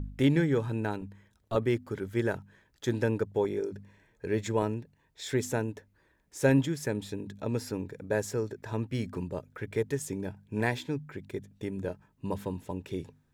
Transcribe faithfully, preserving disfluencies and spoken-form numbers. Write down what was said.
ꯇꯤꯅꯨ ꯌꯣꯍꯥꯟꯅꯥꯟ, ꯑꯕꯦ ꯀꯨꯔꯨꯚꯤꯂꯥ, ꯆꯨꯡꯗꯪꯒꯄꯣꯌꯤꯜ, ꯔꯤꯖꯋꯥꯟ ꯁ꯭ꯔꯤꯁꯟꯊ, ꯁꯟꯖꯨ ꯁꯦꯝꯁꯟ ꯑꯃꯁꯨꯡ basil ꯊꯥꯝꯄꯤꯒꯨꯝꯕ ꯀ꯭ꯔꯤꯀꯦꯇꯔꯁꯤꯡꯅ national cricket ꯇꯤꯝꯗ ꯃꯐꯝ ꯐꯪꯈꯤ꯫